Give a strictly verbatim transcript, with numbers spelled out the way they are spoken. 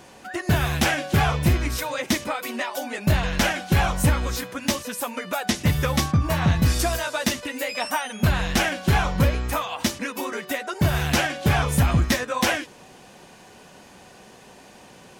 난 티비쇼에 힙합이 나오면 난 사고 싶은 옷을 선물 받을 때도 난 전화 받을 때 내가 하는 말 웨이터를 부를 때도 난 싸울 때도